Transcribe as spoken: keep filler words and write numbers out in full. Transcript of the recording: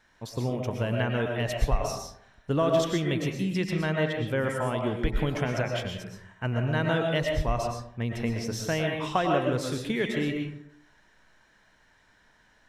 That's the launch of their Nano S Plus. The larger screen makes it easier to manage and verify your Bitcoin transactions, and the Nano S Plus maintains the same high level of security